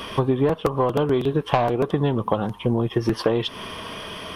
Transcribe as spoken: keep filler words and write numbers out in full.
مدیریت را وادار به ایجاد تغییراتی نمی‌کنند که محیط زیست و اجتماع